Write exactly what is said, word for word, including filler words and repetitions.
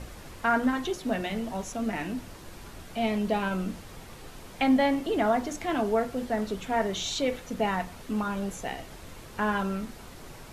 Um, not just women, also men. And um, and then, you know, I just kind of work with them to try to shift that mindset. Um,